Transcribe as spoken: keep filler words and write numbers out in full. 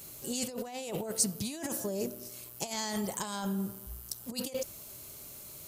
Either way, it works beautifully, and um, we get